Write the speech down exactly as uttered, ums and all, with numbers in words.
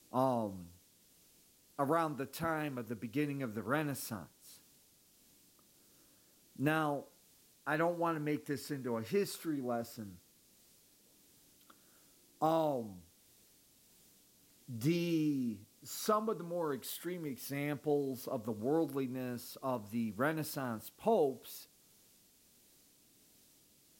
um, around the time of the beginning of the Renaissance. Now, I don't want to make this into a history lesson. Um, the some of the more extreme examples of the worldliness of the Renaissance popes